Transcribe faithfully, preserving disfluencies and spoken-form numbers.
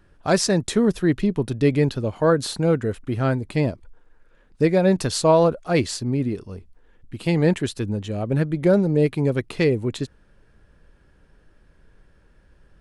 I sent two or three people to dig into the hard snowdrift behind the camp. They got into solid ice immediately, became interested in the job, and had begun the making of a cave which is